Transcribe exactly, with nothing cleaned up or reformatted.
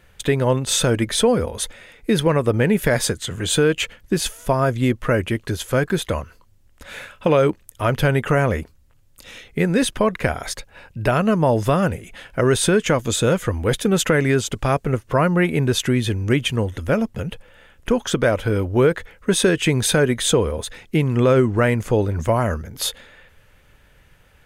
Testing on sodic soils is one of the many facets of research this five-year project is focused on. Hello, I'm Tony Crowley. In this podcast, Dana Mulvaney, a research officer from Western Australia's Department of Primary Industries and Regional Development, talks about her work researching sodic soils in low rainfall environments.